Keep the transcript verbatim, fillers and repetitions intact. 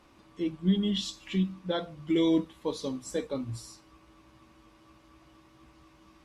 A greenish streak that glowed for some seconds.